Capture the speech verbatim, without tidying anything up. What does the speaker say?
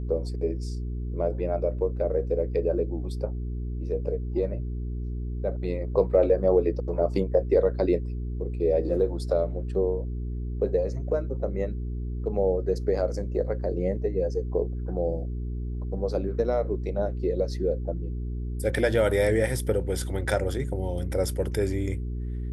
entonces más bien andar por carretera que a ella le gusta y se entretiene. También comprarle a mi abuelito una finca en Tierra Caliente, porque a ella le gustaba mucho, pues de vez en cuando también como despejarse en Tierra Caliente y hacer co- como, como salir de la rutina de aquí de la ciudad también. O sea que la llevaría de viajes, pero pues como en carro, ¿sí? Como en transportes y